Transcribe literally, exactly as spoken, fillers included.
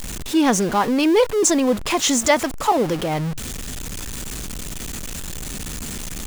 He hasn't got any mittens and he would catch his death of cold again.